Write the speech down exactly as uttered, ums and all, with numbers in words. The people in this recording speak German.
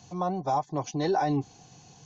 Mann warf noch schnell einen